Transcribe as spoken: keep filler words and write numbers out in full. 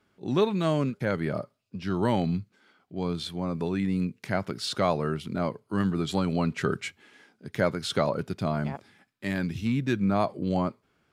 Little known caveat, Jerome was one of the leading Catholic scholars. Now, remember, there's only one church, a Catholic scholar at the time. Yep. And he did not want